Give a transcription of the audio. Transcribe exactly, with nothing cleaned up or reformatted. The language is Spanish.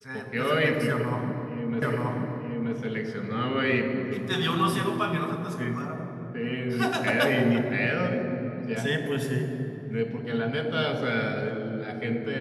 Escogió y, y, me, y me seleccionó, güey. Y te dio uno ciego para que no se te escapara. Sí, sí, ni pedo. Ya. Sí, pues sí. Porque la neta, o sea, la gente